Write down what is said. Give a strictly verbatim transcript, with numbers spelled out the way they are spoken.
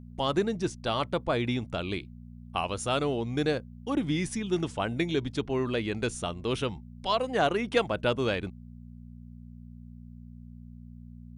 പതിനഞ്ച് സ്റ്റാർട്ടപ്പ് ഐഡിയയും തള്ളി അവസാനം ഒന്നിന് ഒരു വി.സിയിൽ നിന്ന് ഫണ്ടിംഗ് ലഭിച്ചപ്പോഴുള്ള എന്റെ സന്തോഷം പറഞ്ഞറിയിക്കാൻ പറ്റാത്തതായിരുന്നു.